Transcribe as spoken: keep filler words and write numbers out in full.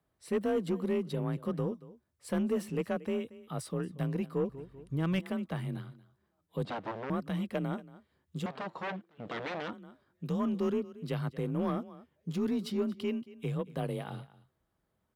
ᱥᱮᱫᱟᱭ ᱡᱩᱜᱽᱨᱮ ᱡᱟᱣᱟᱭ ᱠᱚᱫᱚ ᱥᱟᱸᱫᱮᱥ ᱞᱮᱠᱟᱛᱮ ᱟᱥᱚᱞ ᱰᱟᱹᱝᱨᱤ ᱠᱚ ᱧᱟᱢᱮ ᱠᱟᱱ ᱛᱟᱦᱮᱱᱟ᱾ ᱚᱡᱮ ᱫᱚ ᱱᱚᱣᱟ ᱛᱟᱦᱮᱸ ᱠᱟᱱᱟ ᱡᱚᱛᱚ ᱠᱷᱚᱱ ᱫᱟᱢᱟᱱᱟᱜ ᱫᱷᱚᱱ ᱫᱩᱨᱤᱵᱽ ᱡᱟᱦᱟᱸᱛᱮ ᱱᱚᱣᱟ ᱡᱩᱨᱤ ᱡᱤᱭᱚᱱ ᱠᱤᱱ ᱮᱦᱚᱵ ᱫᱟᱲᱮᱭᱟᱜᱼᱟ᱾